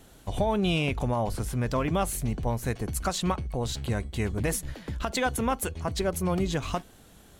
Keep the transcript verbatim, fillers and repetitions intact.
の方に駒を進めております日本製鉄鹿島公式野球部です。はちがつ末、はちがつのにじゅうはち